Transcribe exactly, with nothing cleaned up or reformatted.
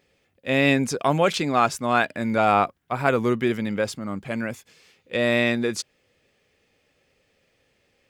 And I'm watching last night, and uh, I had a little bit of an investment on Penrith, and it's